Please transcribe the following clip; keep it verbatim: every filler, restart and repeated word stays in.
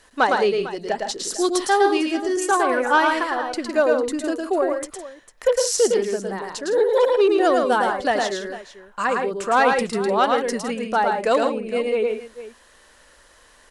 My lady the Duchess will tell thee the desire I had to go to the court. Consider the matter, and let me know thy pleasure. I will try to do honor to thee by going in a